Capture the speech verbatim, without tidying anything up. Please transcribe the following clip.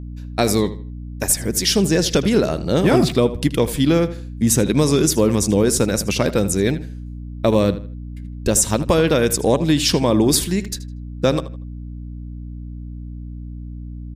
Also, das hört sich schon sehr stabil an, ne? Ja. Und ich glaube, gibt auch viele, wie es halt immer so ist, wollen was Neues dann erstmal scheitern sehen. Aber dass Handball da jetzt ordentlich schon mal losfliegt, dann